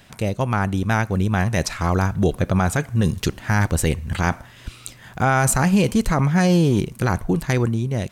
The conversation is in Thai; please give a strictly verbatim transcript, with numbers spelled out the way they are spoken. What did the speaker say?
แกก็มาดีมากกว่านี้มาตั้งแต่เช้าละบวกไปประมาณสัก หนึ่งจุดห้าเปอร์เซ็นต์ นะครับสาเหตุที่ทำให้ตลาดหุ้นไทยวันนี้เนี่ย